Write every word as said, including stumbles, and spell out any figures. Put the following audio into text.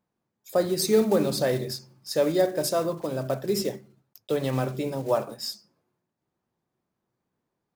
Falleció en Buenos Aires, se había casado con la patricia, doña Martina Warnes.